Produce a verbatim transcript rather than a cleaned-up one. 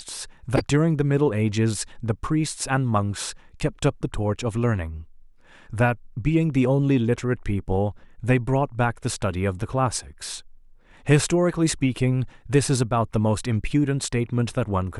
suggests that during the Middle Ages the priests and monks kept up the torch of learning, that, being the only literate people, they brought back the study of the classics. Historically speaking, this is about the most impudent statement that one could